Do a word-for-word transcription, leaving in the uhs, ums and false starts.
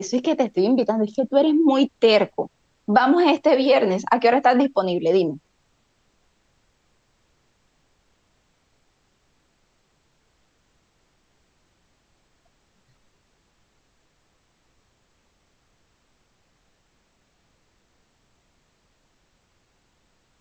eso es que te estoy invitando, es que tú eres muy terco. Vamos este viernes, ¿a qué hora estás disponible? Dime.